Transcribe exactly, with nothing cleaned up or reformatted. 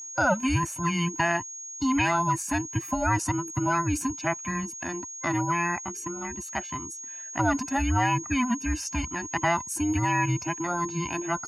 Obviously, that email was sent before some of the more recent chapters and unaware of similar discussions. I want to tell you I agree with your statement about singularity technology and how